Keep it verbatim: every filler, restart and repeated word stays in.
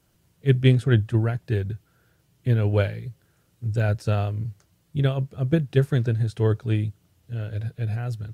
it being sort of directed in a way that's, um, you know, a, a bit different than historically uh, it, it has been.